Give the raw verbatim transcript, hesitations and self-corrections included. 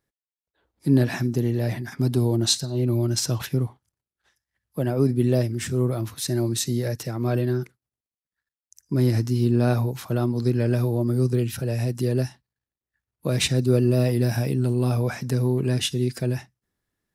إن الحمد لله نحمده ونستعينه ونستغفره ونعوذ بالله من شرور أنفسنا ومن سيئات أعمالنا من يهده الله فلا مضل له ومن يضلل فلا هادي له وأشهد أن لا إله إلا الله وحده لا شريك له